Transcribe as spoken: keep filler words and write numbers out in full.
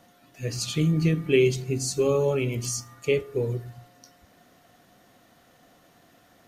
The stranger placed his sword in its scabbard.